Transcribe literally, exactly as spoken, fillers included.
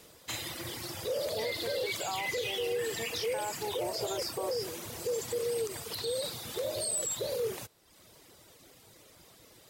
Hier gibt es auch in Südstaaten große Ressourcen.